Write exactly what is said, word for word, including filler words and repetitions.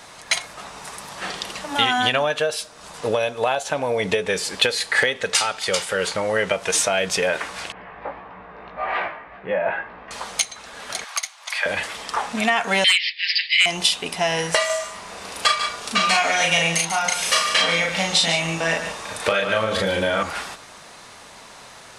Come on. You, you know what, Jess? When last time when we did this, just create the top seal first. Don't worry about the sides yet. Yeah. Okay. You're not really supposed to pinch because you're not really getting puff or you're pinching, but... But no one's gonna know.